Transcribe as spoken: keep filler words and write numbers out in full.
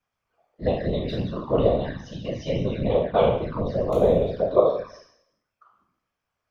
La religión surcoreana sigue siendo en gran parte conservadora en los tatuajes.